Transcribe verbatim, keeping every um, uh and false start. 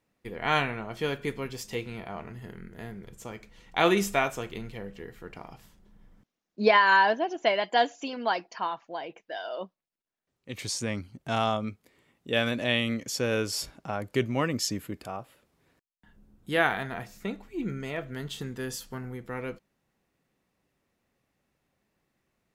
either. I don't know. I feel like people are just taking it out on him, and it's like, at least that's like in character for Toph. Yeah, I was about to say that does seem like Toph-like though. Interesting. Um, yeah, and then Aang says, uh, "Good morning, Sifu Toph." Yeah, and I think we may have mentioned this when we brought up